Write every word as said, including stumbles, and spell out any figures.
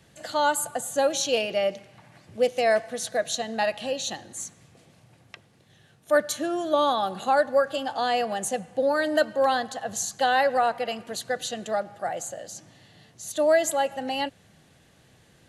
costs associated with their prescription medications. For too long, hardworking Iowans have borne the brunt of skyrocketing prescription drug prices. Stories like the man